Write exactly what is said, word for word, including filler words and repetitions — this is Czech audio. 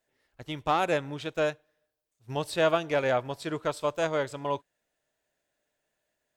A tím pádem můžete v moci evangelia, v moci Ducha Svatého, jak za malou